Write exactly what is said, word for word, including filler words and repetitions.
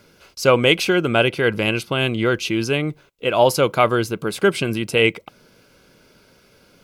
So make sure the Medicare Advantage plan you're choosing, it also covers the prescriptions you take.